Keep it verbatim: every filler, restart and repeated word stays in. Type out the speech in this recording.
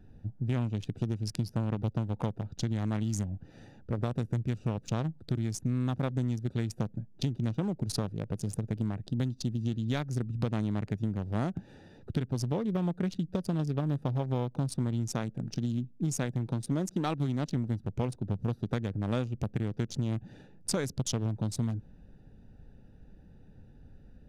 wiąże się przede wszystkim z tą robotą w okopach, czyli analizą, prawda? To jest ten pierwszy obszar, który jest naprawdę niezwykle istotny. Dzięki naszemu kursowi A B C Strategii Marki będziecie wiedzieli, jak zrobić badanie marketingowe, które pozwoli Wam określić to, co nazywamy fachowo consumer insightem, czyli insightem konsumenckim, albo inaczej mówiąc po polsku, po prostu tak jak należy, patriotycznie, co jest potrzebą konsumenta.